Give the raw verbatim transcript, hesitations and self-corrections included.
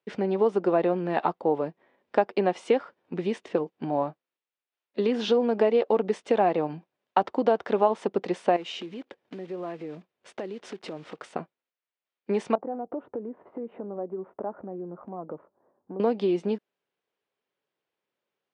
на него заговоренные оковы, как и на всех Бвистфилл Моа. Лис жил на горе Орбис-Террариум, откуда открывался потрясающий вид на Вилавию, столицу Тёнфокса. Несмотря на то, что Лис все еще наводил страх на юных магов, многие из них